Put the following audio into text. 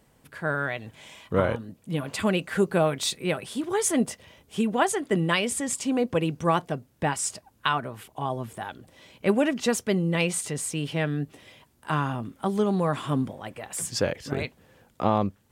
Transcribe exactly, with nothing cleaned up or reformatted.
Kerr and right. um, you know Tony Kukoc. You know he wasn't he wasn't the nicest teammate, but he brought the best out of all of them. It would have just been nice to see him um, a little more humble, I guess. Exactly. Right. Um,